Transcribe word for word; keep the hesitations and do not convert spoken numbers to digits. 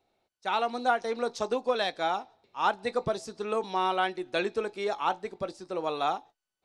చాలామంది ఆ టైంలో చదువుకోలేక ఆర్థిక పరిస్థితుల్లో మా లాంటి దళితులకి ఆర్థిక పరిస్థితుల వల్ల